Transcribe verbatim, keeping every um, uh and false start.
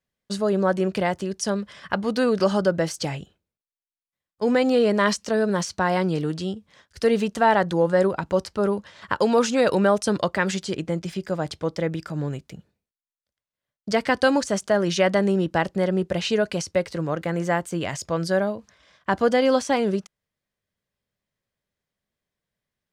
svojim mladým kreatívcom a budujú dlhodobé vzťahy. Umenie je nástrojom na spájanie ľudí, ktorý vytvára dôveru a podporu a umožňuje umelcom okamžite identifikovať potreby komunity. Vďaka tomu sa stali žiadanými partnermi pre široké spektrum organizácií a sponzorov a podarilo sa im vytvoriť